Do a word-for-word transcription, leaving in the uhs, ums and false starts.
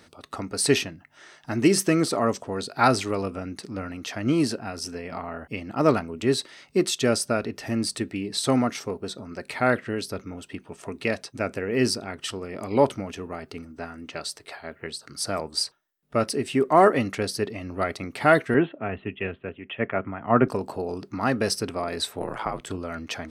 about composition. And these things are, of course, as relevant learning Chinese as they are in other languages. It's just that it tends to be so much focus on the characters that most people forget that there is actually a lot more to writing than just the characters themselves. But if you are interested in writing characters, I suggest that you check out my article called My Best Advice for How to Learn Chinese